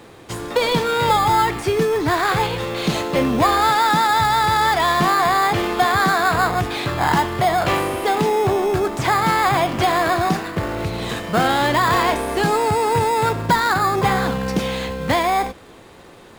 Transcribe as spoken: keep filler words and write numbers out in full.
But I